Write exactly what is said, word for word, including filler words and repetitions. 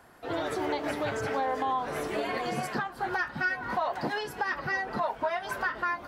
Until next week to wear a mask. This has come from Matt Hancock. Who is Matt Hancock? Where is Matt Hancock?